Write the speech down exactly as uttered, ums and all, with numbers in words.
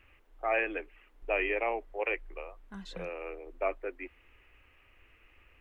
ca elev. Da, era o poreclă uh, dată din